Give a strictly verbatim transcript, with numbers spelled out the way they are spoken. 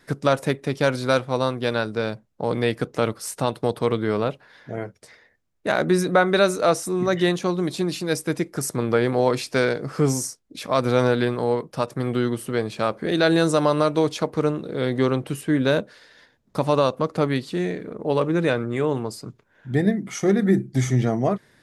Naked'lar tek tekerciler falan genelde o naked'lar stand motoru diyorlar. Evet. Ya biz ben biraz aslında genç olduğum için işin estetik kısmındayım. O işte hız, işte adrenalin, o tatmin duygusu beni şey yapıyor. İlerleyen zamanlarda o chopper'ın e, görüntüsüyle kafa dağıtmak tabii ki olabilir yani niye olmasın? Benim şöyle bir düşüncem var.